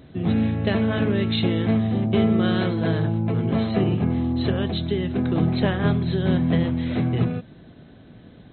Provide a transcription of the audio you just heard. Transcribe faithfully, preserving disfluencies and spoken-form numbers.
Direction in my life, gonna see such difficult times ahead.